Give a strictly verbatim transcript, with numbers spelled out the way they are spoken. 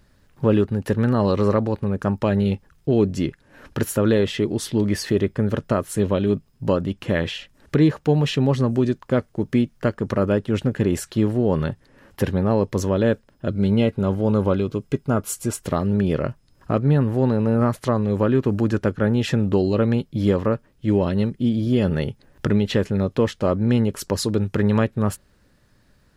Валютный терминал, разработанный компанией Oddi, представляющей услуги в сфере конвертации валют Body Cash. При их помощи можно будет как купить, так и продать южнокорейские воны. Терминалы позволяют обменять на воны валюту пятнадцати стран мира. Обмен воны на иностранную валюту будет ограничен долларами, евро, юанем и иеной. Примечательно то, что обменник способен принимать на